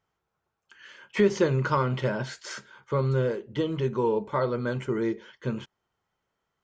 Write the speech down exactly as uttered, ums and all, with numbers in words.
Trithan contests from the Dindigul parliamentary constituency.